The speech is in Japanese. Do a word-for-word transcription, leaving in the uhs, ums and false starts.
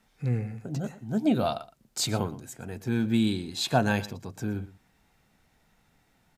うん、な何が違うんですかね。 トゥービー しかない人と トゥー